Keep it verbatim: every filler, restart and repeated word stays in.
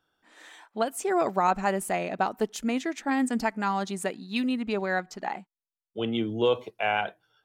Let's hear what Rob had to say about the major trends and technologies that you need to be aware of today. When you look at